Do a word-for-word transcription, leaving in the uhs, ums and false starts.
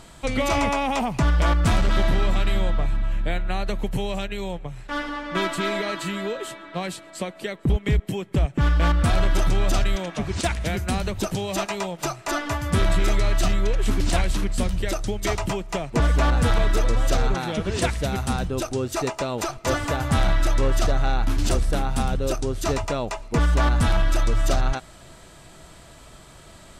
É nada com porra nenhuma. No dia de hoje, nós só quer comer puta. É nada com porra nenhuma. É nada com porra nenhuma. No dia de hoje, nós só quer comer puta. Vou sarrar do bucetão. Vou sarrar, vou sarrar, vou sarrar do bucetão. Vou sarrar, vou sarrar.